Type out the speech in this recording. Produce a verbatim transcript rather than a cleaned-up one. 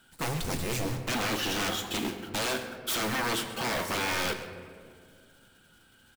Yeah, I was just asking, uh, so he was part of the